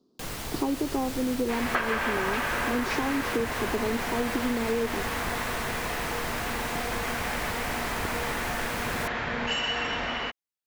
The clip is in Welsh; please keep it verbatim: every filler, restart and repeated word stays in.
Paid â gofyn i fi lanhau hynny, mae'n llawn llwch a byddai'n rhaid i fi newid e.